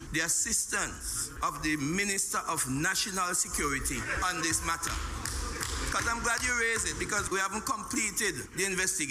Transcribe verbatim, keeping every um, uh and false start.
the assistance of the Minister of National Security on this matter. Because I'm glad you raised it, because we haven't completed the investigation.